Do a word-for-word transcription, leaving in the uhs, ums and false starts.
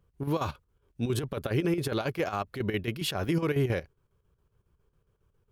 واہ! مجھے پتہ ہی نہیں چلا کہ آپ کے بیٹے کی شادی ہو رہی ہے!